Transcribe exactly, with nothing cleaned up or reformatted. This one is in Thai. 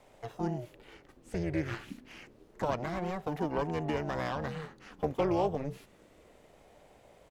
คุณสี่เดือนก่อนหน้านี้ผมถูกลดเงินเดือนมาแล้วนะผมก็รู้ว่าผม